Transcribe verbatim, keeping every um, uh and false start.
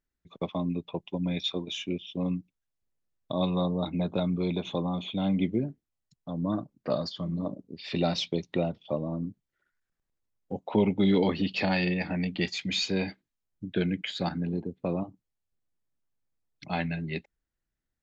kafanda toplamaya çalışıyorsun. Allah Allah neden böyle falan filan gibi. Ama daha sonra flashbackler falan, o kurguyu, o hikayeyi hani geçmişe dönük sahneleri falan aynen